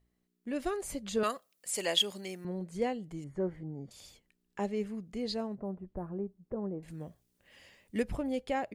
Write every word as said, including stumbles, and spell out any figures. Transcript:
Le vingt-sept juin, c'est la journée mondiale des ovnis. Avez-vous déjà entendu parler d'enlèvement ? Le premier cas